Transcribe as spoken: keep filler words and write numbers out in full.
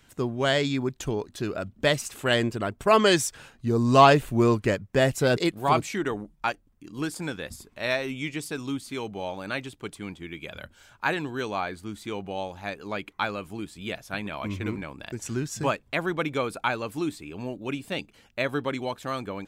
the way you would talk to a best friend, and I promise your life will get better. It Rob Shooter, I, listen to this. Uh, you just said Lucille Ball, and I just put two and two together. I didn't realize Lucille Ball had, like, I Love Lucy. Yes, I know. I mm-hmm. should have known that. It's Lucy. But everybody goes, I Love Lucy. And what do you think? Everybody walks around going,